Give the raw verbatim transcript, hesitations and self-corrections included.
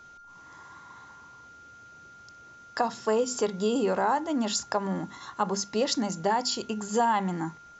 кафе сергею радонежскому об успешной сдаче экзамена